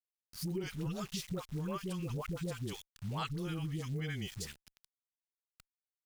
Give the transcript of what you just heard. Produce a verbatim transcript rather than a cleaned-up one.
স্কুলের প্রধান শিক্ষক প্রণয়চন্দ্র ভট্টাচার্য মারধরের অভিযোগ মেনে নিয়েছেন।